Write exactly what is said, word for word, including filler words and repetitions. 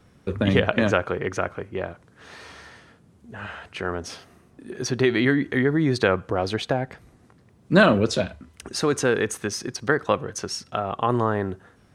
the thing. Yeah, yeah, exactly, exactly. Yeah, Germans. So, David, you you ever used a browser stack? No, what's that? So it's a it's this it's very clever. It's this uh, online